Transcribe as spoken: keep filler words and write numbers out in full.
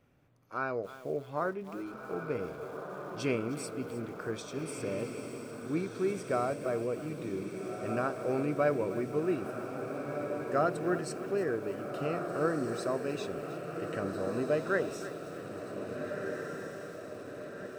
I will wholeheartedly obey. James, speaking to Christians, said, we please God by what you do, and not only by what we believe. God's word is clear that you can't earn your salvation. It comes only by grace.